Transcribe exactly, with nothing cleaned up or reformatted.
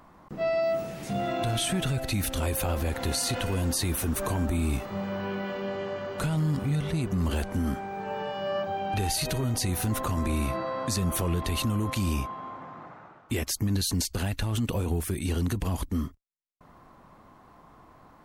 Das Hydraktiv-drei Fahrwerk des Citroën C fünf Kombi kann Ihr Leben retten. Der Citroën C fünf Kombi. Sinnvolle Technologie. Jetzt mindestens dreitausend Euro für Ihren Gebrauchten.